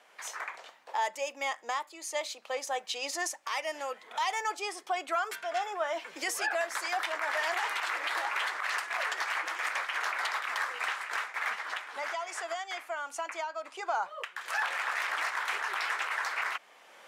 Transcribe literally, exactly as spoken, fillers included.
Uh, Dave Ma Matthews says she plays like Jesus. I didn't know. I didn't know Jesus played drums, but anyway, Jesse Garcia from Havana. Magali Savigny from Santiago de Cuba.